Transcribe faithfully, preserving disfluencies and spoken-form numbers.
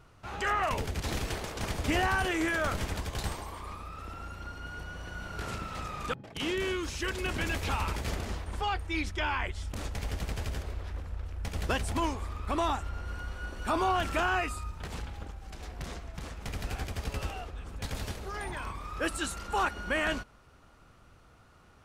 Go! Get out of here! You shouldn't have been a cop! Fuck these guys! Let's move! Come on! Come on, guys! Bring 'em! This is fucked, man!